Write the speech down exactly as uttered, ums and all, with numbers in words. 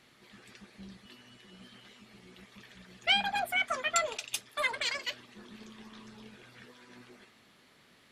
ถ้าไม่ได้ชอบเขียนก็เป็นอะไรก็ตามได้นะคะ